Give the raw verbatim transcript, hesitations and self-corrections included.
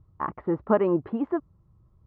Axe is putting piece of